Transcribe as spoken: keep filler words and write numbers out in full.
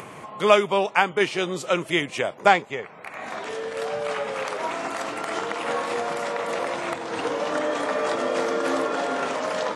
global ambitions and future. Thank you.